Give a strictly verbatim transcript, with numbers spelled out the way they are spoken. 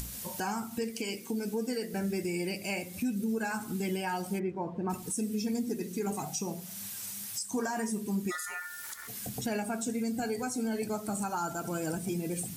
perché, come potete ben vedere, è più dura delle altre ricotte, ma semplicemente perché io la faccio scolare sotto un peso, cioè la faccio diventare quasi una ricotta salata poi alla fine, per,